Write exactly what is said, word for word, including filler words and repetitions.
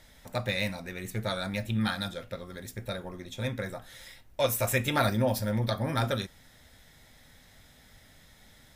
fatta pena, deve rispettare la mia team manager, però deve rispettare quello che dice l'impresa. Oh, sta settimana di nuovo se ne è venuta con un'altra.